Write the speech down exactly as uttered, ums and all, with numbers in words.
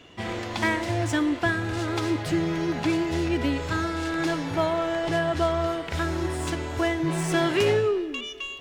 As I'm bound to be the unavoidable consequence of you.